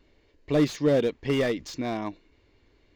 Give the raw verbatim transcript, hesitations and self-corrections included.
Place red at P eight now.